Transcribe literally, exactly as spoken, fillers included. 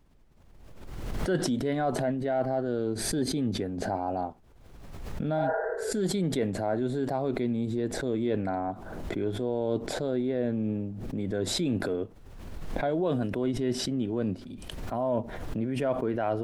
这几天要参加他的视性检查啦。那视性检查就是他会给你一些测验啊，比如说测验你的性格，他会问很多一些心理问题，然后你必须要回答说